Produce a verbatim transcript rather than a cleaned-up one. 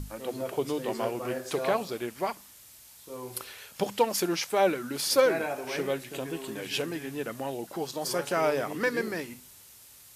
dans mon chrono, dans ma rubrique Tokar, vous allez le voir. Pourtant, c'est le cheval, le seul cheval du Quintet qui n'a jamais gagné la moindre course dans sa carrière. Mais, mais, mais,